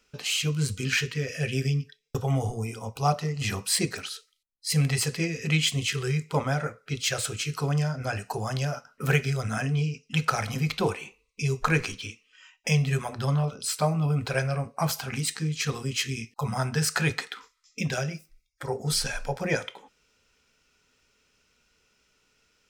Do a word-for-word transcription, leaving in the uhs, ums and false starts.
щоб збільшити рівень допомогової оплати JobSeekers. сімдесятирічний чоловік помер під час очікування на лікування в регіональній лікарні Вікторії і у крикеті. Ендрю Макдоналд став новим тренером австралійської чоловічої команди з крикету. І далі про усе по порядку.